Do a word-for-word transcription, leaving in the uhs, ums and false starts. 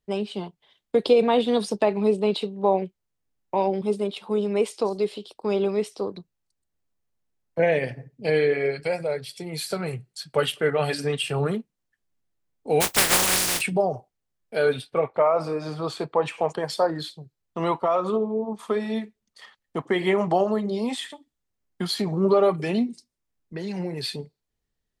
Resident é. Porque imagina você pega um Resident bom ou um Resident ruim o mês todo e fique com ele o mês todo. É, é verdade, tem isso também. Você pode pegar um Resident ruim ou pegar um Resident bom. É, de trocar, às vezes você pode compensar isso. No meu caso, foi. Eu peguei um bom no início e o segundo era bem, bem ruim, assim.